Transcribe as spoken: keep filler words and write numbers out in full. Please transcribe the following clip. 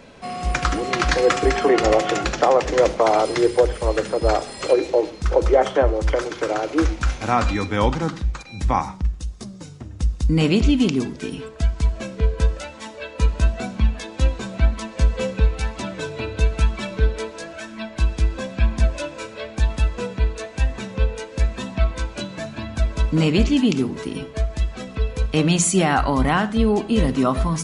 Mi smo već pričali na vašim salatima, pa nije potrebno da sada objašnjamo o čemu se radi. Radio Beograd dva. Nevidljivi ljudi. Nevidljivi ljudi. Emisija o radiju i radiofonskom